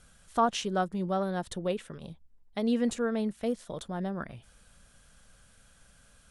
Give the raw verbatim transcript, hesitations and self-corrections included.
thought she loved me well enough to wait for me, and even to remain faithful to my memory.